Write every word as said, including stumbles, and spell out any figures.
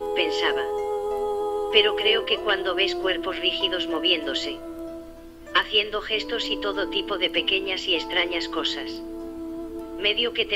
pensaba. Pero creo que cuando ves cuerpos rígidos moviéndose, haciendo gestos y todo tipo de pequeñas y extrañas cosas, medio que te